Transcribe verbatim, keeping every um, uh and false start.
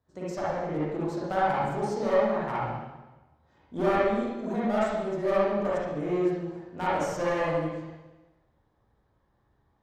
Tem que se arrepender daquilo que você está errado. Você é um errado. E aí o remorso de dizer, eu não presto mesmo, nada serve.